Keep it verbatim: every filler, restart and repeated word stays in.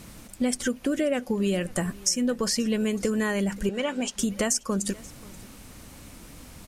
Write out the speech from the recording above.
La estructura era cubierta, siendo posiblemente una de las primeras mezquitas construidas.